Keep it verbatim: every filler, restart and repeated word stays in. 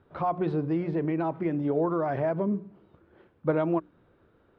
copies of these. They may not be in the order I have them, but I'm going